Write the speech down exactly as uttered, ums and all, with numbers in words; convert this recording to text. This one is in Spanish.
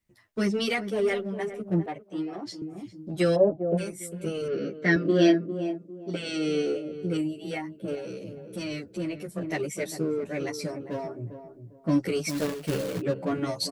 Pues mira que hay algunas que compartimos. Yo, este, también le, le diría que, que tiene que fortalecer su relación con, con Cristo, que lo conozca,